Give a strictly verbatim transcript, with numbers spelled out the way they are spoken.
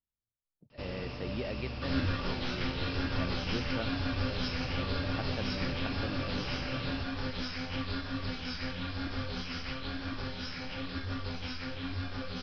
آه، سيئة جدا. وكانت وحشة. آه، حتى ال- حتى ال-